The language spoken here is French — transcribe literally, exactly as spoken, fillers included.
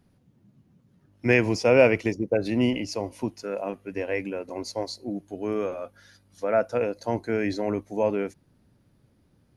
Mais vous savez, avec les États-Unis, ils s'en foutent euh, un peu des règles, dans le sens où pour eux, euh, voilà, t- tant qu'ils ont le pouvoir de